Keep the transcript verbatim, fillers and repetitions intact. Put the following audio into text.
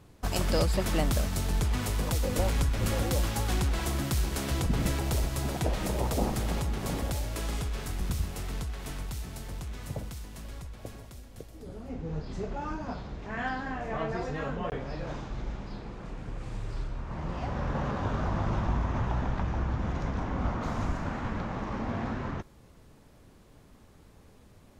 en todo su esplendor.